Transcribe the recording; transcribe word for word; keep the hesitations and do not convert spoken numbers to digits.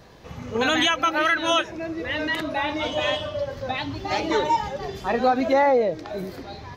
पूनम जी आपका फेवरेट बोल। Thank you. अरे तो अभी क्या है ये?